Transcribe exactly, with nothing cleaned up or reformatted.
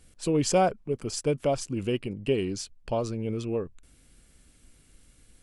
So he sat with a steadfastly vacant gaze, pausing in his work.